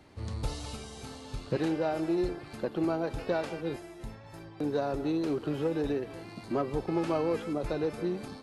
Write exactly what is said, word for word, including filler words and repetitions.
Rinzambi katumanga kitatu Rinzambi utuzolele mavukumu mawosu makalepi